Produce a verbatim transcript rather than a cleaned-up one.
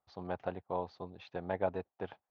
olsun, Metallica olsun, işte Megadeth'tir.